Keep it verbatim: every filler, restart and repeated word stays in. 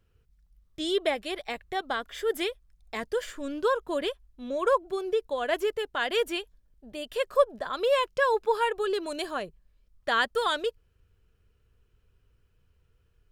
টি ব্যাগের একটা বাক্স যে এত সুন্দর করে মোড়কবন্দী করা যেতে পারে যে দেখে খুব দামি একটা উপহার বলে মনে হয়, তা তো আমি